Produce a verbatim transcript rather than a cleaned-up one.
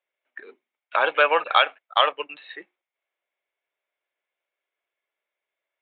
عارف بقى برضه عارف عارف برضه نفسي في إيه؟